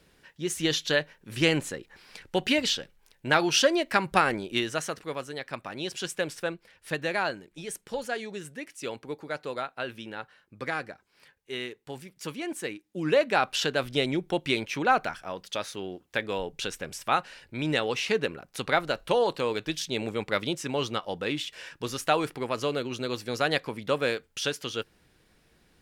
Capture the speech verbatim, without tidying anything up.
Jest jeszcze więcej. Po pierwsze, naruszenie kampanii, zasad prowadzenia kampanii jest przestępstwem federalnym i jest poza jurysdykcją prokuratora Alvina Bragga. Co więcej, ulega przedawnieniu po pięciu latach, a od czasu tego przestępstwa minęło siedem lat. Co prawda to teoretycznie, mówią prawnicy, można obejść, bo zostały wprowadzone różne rozwiązania covidowe przez to, że